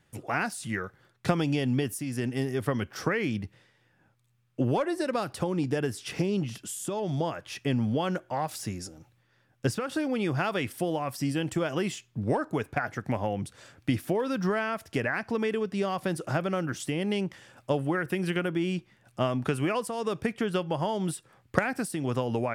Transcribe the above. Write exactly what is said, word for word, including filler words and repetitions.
last year coming in midseason in, from a trade. What is it about Tony that has changed so much in one offseason? Especially when you have a full offseason to at least work with Patrick Mahomes before the draft, get acclimated with the offense, have an understanding of where things are going to be. Because um, we all saw the pictures of Mahomes practicing with all the wide